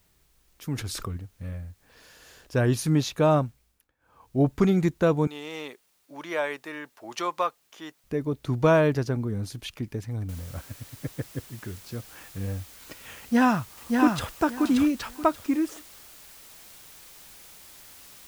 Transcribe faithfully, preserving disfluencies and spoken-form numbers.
춤을 췄을걸요. 예. 자, 이수미 씨가 오프닝 듣다 보니 우리 아이들 보조바퀴 떼고 두발 자전거 연습시킬 때 생각나네요. 그렇죠. 예. 야, 야, 그 첫 바퀴, 첫 바퀴를